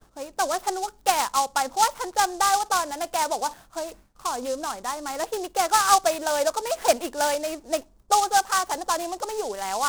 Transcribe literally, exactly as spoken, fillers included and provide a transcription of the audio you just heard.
เฮ้ยแต่ว่าฉันว่าแกเอาไปเพราะว่าฉันจำได้ว่าตอนนั้นนะแกบอกว่าเฮ้ยขอยืมหน่อยได้ไหมแล้วทีนี้แกก็เอาไปเลยแล้วก็ไม่เห็นอีกเลยในในตู้เสื้อผ้าฉันตอนนี้มันก็ไม่อยู่แล้วอะ